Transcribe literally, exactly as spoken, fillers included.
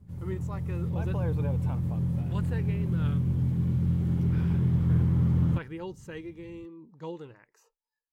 I mean, it's like a... My players would have a ton of fun with that. What's that game? Um, it's like the old Sega game, Golden Axe.